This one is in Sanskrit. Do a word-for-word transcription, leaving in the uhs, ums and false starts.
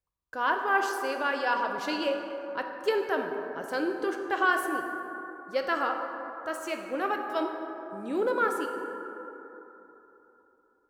कार्वाश् सेवायाः विषये अत्यन्तम् असन्तुष्टः अस्मि, यतः तस्य गुणवत्त्वं न्यूनम् आसीत्।